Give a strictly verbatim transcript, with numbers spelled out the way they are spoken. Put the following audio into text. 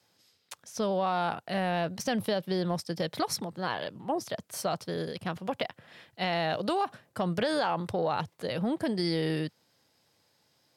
Så eh, bestämde vi att vi måste typ slåss mot det här monstret så att vi kan få bort det. Eh, och då kom Brian på att hon kunde ju